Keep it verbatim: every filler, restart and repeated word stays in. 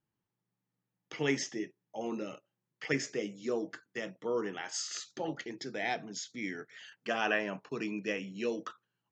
placed it on the, placed that yoke, that burden. I spoke into the atmosphere. God, I am putting that yoke